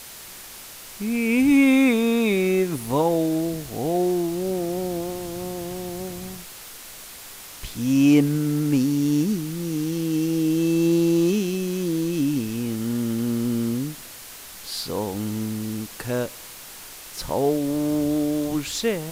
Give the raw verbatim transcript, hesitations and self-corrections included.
evil phiền mình sống khờ châu sẽ